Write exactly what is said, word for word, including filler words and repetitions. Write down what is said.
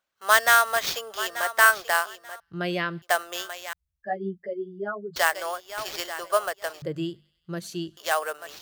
ꯃꯅꯥ-ꯃꯁꯤꯡꯒꯤ ꯃꯇꯥꯡꯗ ꯃꯌꯥꯝ ꯇꯝꯃꯤ꯫ ꯀꯔꯤ ꯀꯔꯤ ꯌꯥꯎꯕꯖꯥꯠꯅꯣ ꯊꯤꯖꯤꯜꯂꯨꯕ ꯃꯇꯝꯗꯗꯤ ꯃꯁꯤ ꯌꯥꯎꯔꯝꯃꯤ꯫